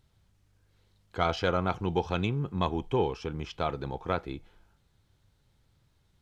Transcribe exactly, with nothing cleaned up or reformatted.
כאשר אנחנו בוחנים מהותו של משטר דמוקרטי,